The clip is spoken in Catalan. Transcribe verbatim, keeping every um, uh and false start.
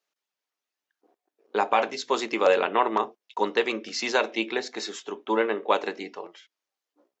La part dispositiva de la norma conté vint-i-sis articles que s'estructuren en quatre títols.